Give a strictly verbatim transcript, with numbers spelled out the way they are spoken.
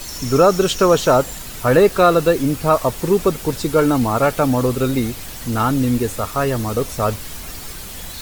ದುರಾದೃಷ್ಟವಶಾತ್ ಹಳೆ ಕಾಲದ ಇಂಥ ಅಪರೂಪದ ಕುರ್ಚಿಗಳನ್ನ ಮಾರಾಟ ಮಾಡೋದ್ರಲ್ಲಿ ನಾನು ನಿಮಗೆ ಸಹಾಯ ಮಾಡೋಕ್ಕೆ ಸಾಧ್ಯ